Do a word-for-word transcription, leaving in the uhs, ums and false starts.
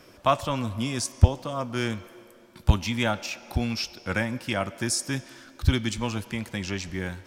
Patron nie jest po to, aby podziwiać kunszt ręki artysty, który być może w pięknej rzeźbie